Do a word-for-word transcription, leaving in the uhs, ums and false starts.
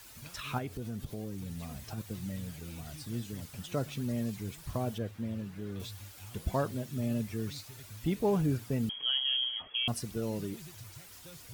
type of employee in mind, type of manager in mind. So these are like construction managers, project managers, department managers, people who've been responsibility